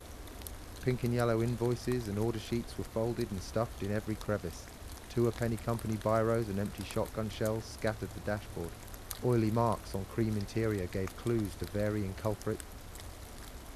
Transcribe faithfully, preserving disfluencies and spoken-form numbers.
Pink and yellow invoices and order sheets were folded and stuffed in every crevice. Two a penny company biros and empty shotgun shells scattered the dashboard. Oily marks on cream interior gave clues to varying culprit.